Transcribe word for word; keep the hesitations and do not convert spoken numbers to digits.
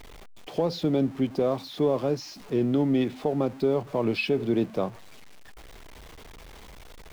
Trois semaines plus tard, Soares est nommé formateur par le chef de l'État.